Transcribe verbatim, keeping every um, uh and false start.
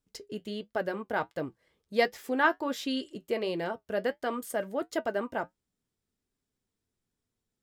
इति पदं प्राप्तम्, यत् फुनाकोशी इत्यनेन प्रदत्तं सर्वोच्चपदं प्राप्तम्।